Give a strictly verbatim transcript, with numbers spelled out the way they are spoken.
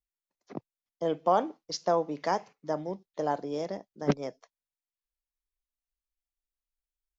El pont està ubicat damunt de la riera d'Anyet.